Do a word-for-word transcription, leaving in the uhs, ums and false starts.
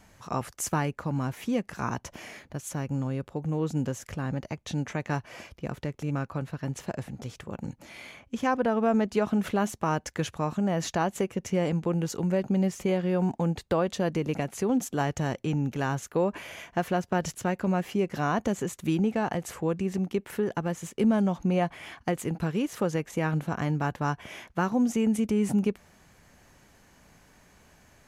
auf zwei Komma vier Grad. Das zeigen neue Prognosen des Climate Action Tracker, die auf der Klimakonferenz veröffentlicht wurden. Ich habe darüber mit Jochen Flassbart gesprochen. Er ist Staatssekretär im Bundesumweltministerium und deutscher Delegationsleiter in Glasgow. Herr Flassbart, zwei Komma vier Grad, das ist weniger als vor diesem Gipfel, aber es ist immer noch mehr, als in Paris vor sechs Jahren vereinbart war. Warum sehen Sie diesen Gipfel